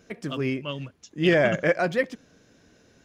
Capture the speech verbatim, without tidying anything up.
objectively, a moment. Yeah, objectively.